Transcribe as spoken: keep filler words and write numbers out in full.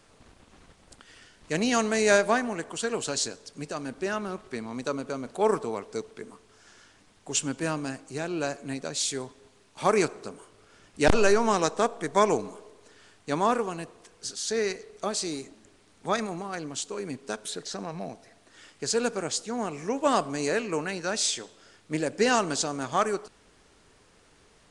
Ja nii on meie vaimulikus elus asjad, mida me peame õppima, mida me peame korduvalt õppima, kus me peame jälle neid asju harjutama, jälle Jumalat appi paluma. Ja ma arvan, et see asi vaimumaailmas toimib täpselt samamoodi. Ja sellepärast Jumal lubab meie ellu neid asju, mille peal me saame harjutada.